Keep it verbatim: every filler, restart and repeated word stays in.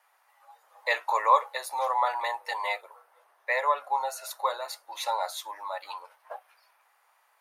El color es normalmente negro, pero algunas escuelas usan azul marino.